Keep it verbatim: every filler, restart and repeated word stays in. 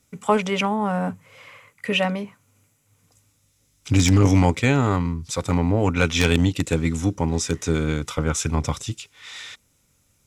plus proche des gens euh, que jamais. Les humains vous manquaient à un certain moment, au-delà de Jérémy qui était avec vous pendant cette euh, traversée de l'Antarctique ?